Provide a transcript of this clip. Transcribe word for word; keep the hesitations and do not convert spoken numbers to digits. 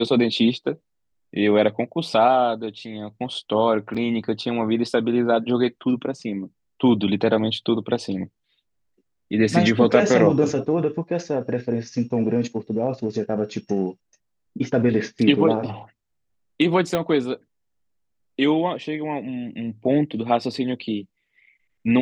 eu sou dentista, eu era concursado, eu tinha consultório, clínica, eu tinha uma vida estabilizada, joguei tudo pra cima. Tudo, literalmente tudo pra cima. E Mas decidi por que voltar pra essa Europa. mudança toda? Por que essa preferência assim tão grande por Portugal, se você já estava, tipo, E estabelecido vou, lá? e vou dizer uma coisa, eu cheguei a um, um um ponto do raciocínio que não,